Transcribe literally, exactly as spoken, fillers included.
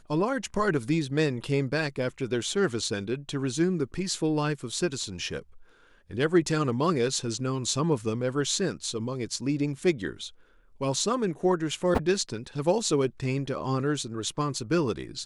A large part of these men came back after their service ended to resume the peaceful life of citizenship, and every town among us has known some of them ever since among its leading figures, while some in quarters far distant have also attained to honors and responsibilities